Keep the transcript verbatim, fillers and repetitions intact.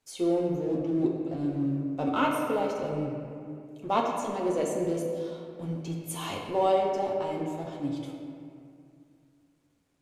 wo du ähm, beim Arzt vielleicht im Wartezimmer gesessen bist und die Zeit wollte einfach nicht